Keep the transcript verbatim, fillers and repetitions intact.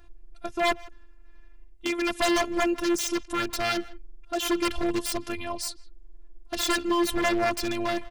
I thought, even if I let one thing slip for a time, I should get hold of something else. I shan't lose what I want anyway.